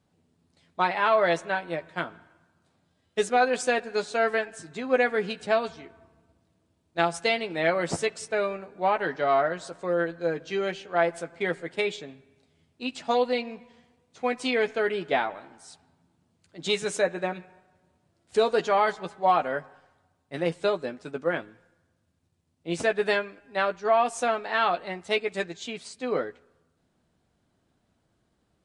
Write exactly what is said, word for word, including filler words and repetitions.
My hour has not yet come." His mother said to the servants, "Do whatever he tells you." Now standing there were six stone water jars for the Jewish rites of purification, each holding twenty or thirty gallons. And Jesus said to them, "Fill the jars with water," and they filled them to the brim. And he said to them, "Now draw some out and take it to the chief steward."